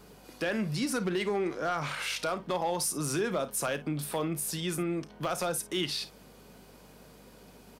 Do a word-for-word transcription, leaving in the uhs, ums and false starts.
Denn diese Belegung ja, stammt noch aus Silberzeiten von Season, was weiß ich.